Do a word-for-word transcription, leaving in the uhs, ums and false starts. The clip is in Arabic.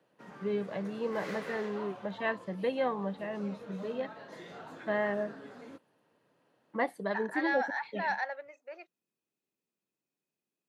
بيبقى ليه م مثلًا مشاعر سلبية ومشاعر مش سلبية، ف بس بقى لأ بنسيب أنا المشاعر إحنا أنا بالنسبة لي